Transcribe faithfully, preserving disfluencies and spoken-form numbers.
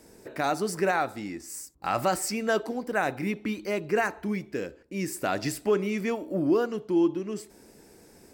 Casos graves. A vacina contra a gripe é gratuita e está disponível o ano todo nos